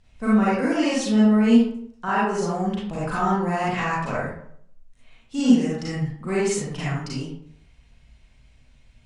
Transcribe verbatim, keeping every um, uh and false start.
From my earliest memory, I was owned by Conrad Hackler. He lived in Grayson County.